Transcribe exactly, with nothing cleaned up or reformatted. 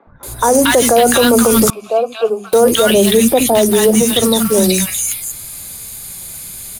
Ha destacado como compositor, productor y arreglista para diversas formaciones.